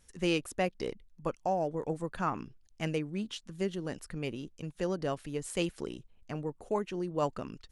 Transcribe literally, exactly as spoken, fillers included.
they expected, but all were overcome, and they reached the Vigilance Committee in Philadelphia safely and were cordially welcomed.